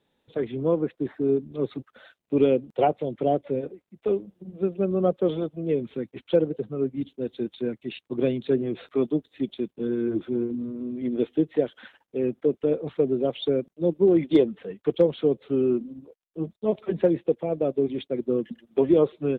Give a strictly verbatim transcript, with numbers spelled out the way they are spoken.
zimowych tych osób, które tracą pracę i to ze względu na to, że nie wiem, są jakieś przerwy technologiczne, czy, czy jakieś ograniczenie w produkcji, czy w inwestycjach, to te osoby zawsze, no było ich więcej. Począwszy od, no, od końca listopada do gdzieś tak do, do wiosny,